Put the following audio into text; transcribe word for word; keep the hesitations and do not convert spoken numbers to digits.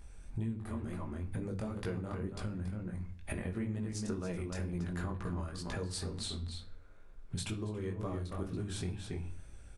Noon coming, coming, and the doctor not returning, and every minute's delay tending to compromise Tellson's. Mister Laurie advised with Lucy,